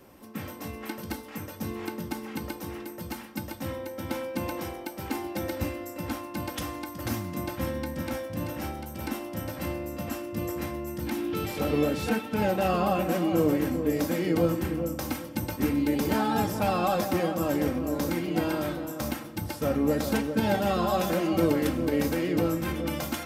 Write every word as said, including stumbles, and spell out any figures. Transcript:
സർവശക്തനാണല്ലോ എന്റെ ദൈവം, ഇല്ലില്ല സാധ്യമായൊന്നുമില്ല. സർവശക്തനാണല്ലോ എന്റെ ദൈവം.